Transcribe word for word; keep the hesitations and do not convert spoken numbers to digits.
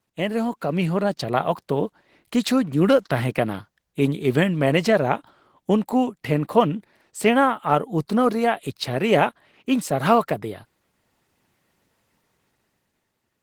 ᱮᱱᱨᱮᱦᱚᱸ ᱠᱟᱹᱢᱤᱦᱚᱨᱟ ᱪᱟᱞᱟᱜ ᱚᱠᱛᱚ ᱠᱤᱪᱷᱩ ᱧᱩᱲᱟᱹᱜ ᱛᱟᱦᱮᱸ ᱠᱟᱱᱟ ᱾ ᱤᱧ ᱤᱵᱷᱮᱱᱴ ᱢᱮᱹᱱᱮᱡᱟᱨᱟᱜ ᱩᱱᱠᱩ ᱴᱷᱮᱱ ᱠᱷᱚᱱ ᱥᱮᱬᱟ ᱟᱨ ᱩᱛᱱᱟᱹᱣ ᱨᱮᱭᱟᱜ ᱤᱪᱪᱷᱟᱹ ᱨᱮᱭᱟᱜ ᱤᱧ ᱥᱟᱨᱦᱟᱣ ᱟᱠᱟᱫᱮᱭᱟ ᱾